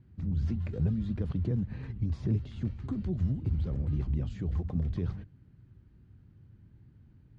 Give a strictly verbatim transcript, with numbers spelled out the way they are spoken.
Musique, la musique africaine, une sélection que pour vous, et nous allons lire bien sûr vos commentaires